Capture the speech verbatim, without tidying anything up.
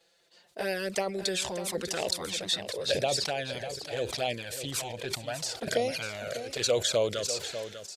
Uh, daar moet dus gewoon voor betaald worden. Voor cent worden. Daar betalen we een heel kleine fee voor op dit moment. Okay. En, uh, okay. Het is ook zo dat